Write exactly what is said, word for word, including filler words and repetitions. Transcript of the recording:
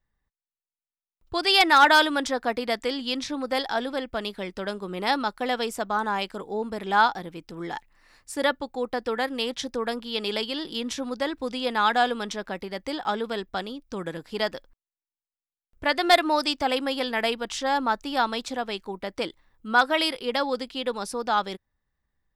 புதிய நாடாளுமன்ற கட்டிடத்தில் இன்று முதல் அலுவல் பணிகள் தொடங்கும் என மக்களவை சபாநாயகர் ஓம் பிர்லா அறிவித்துள்ளார். சிறப்பு கூட்டத்தொடர் நேற்று தொடங்கிய நிலையில் இன்று முதல் புதிய நாடாளுமன்ற கட்டிடத்தில் அலுவல் பணி தொடருகிறது. பிரதமர் மோடி தலைமையில் நடைபெற்ற மத்திய அமைச்சரவைக் கூட்டத்தில் மகளிர் இடஒதுக்கீடு மசோதாவிற்கு